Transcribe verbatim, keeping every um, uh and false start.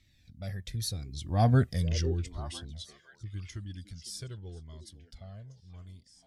by her two sons, Robert and George Parsons, who contributed considerable amounts of time, money,